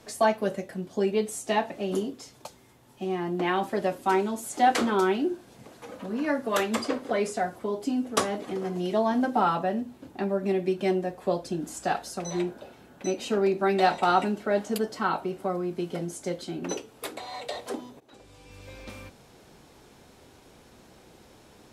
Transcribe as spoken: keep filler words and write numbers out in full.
Looks like with a completed step eight. And now for the final step nine, we are going to place our quilting thread in the needle and the bobbin, and we're going to begin the quilting steps. So we're going to make sure we bring that bobbin thread to the top before we begin stitching.